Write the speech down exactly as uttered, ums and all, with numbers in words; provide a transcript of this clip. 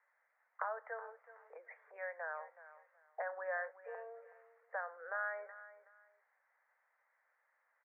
Autumn is here now, and we are seeing some nice